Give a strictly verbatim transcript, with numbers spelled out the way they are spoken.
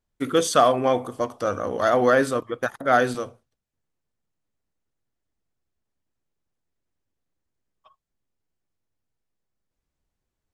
في قصة او موقف اكتر، او او عظة، بيبقى في حاجة عظة.